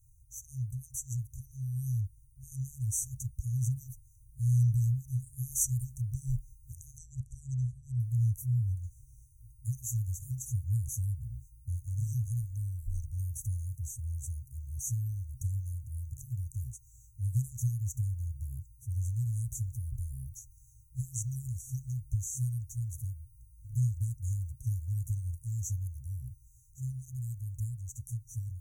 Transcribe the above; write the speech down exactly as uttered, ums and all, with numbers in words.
some differences of getting around and, and such a positive and um, an asset to be a positive part of, you know, going forward. Obviously, this extra race, I, I love right now with Blackstone episodes and, and my son and the timeline plan between things. You're getting Travis down there back, so there's another option for the Pirates. He is not a hundred percent in terms of going back behind the plate, really getting an awesome in the game. So I'm not going to advantageous to keep trying to